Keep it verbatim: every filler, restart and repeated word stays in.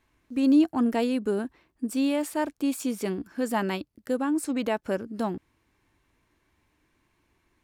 बिनि अनगायैबो जीएसआरटीसीजों होजानाय गोबां सुबिदाफोर दं।